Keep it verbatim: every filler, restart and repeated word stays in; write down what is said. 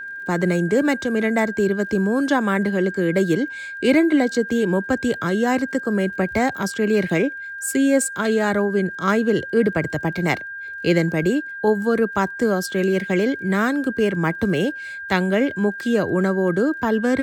பதினைந்து மற்றும் இரண்டாயிரத்தி இருபத்தி மூன்றாம் ஆண்டுகளுக்கு இடையில் இரண்டு லட்சத்தி முப்பத்தி ஐயாயிரத்துக்கும் மேற்பட்ட ஆஸ்திரேலியர்கள் சிஎஸ்ஐஆர்ஓவின் ஆய்வில் ஈடுபடுத்தப்பட்டனர். இதன்படி ஒவ்வொரு பத்து ஆஸ்திரேலியர்களில் நான்கு பேர் மட்டுமே தங்கள் முக்கிய உணவோடு பல்வேறு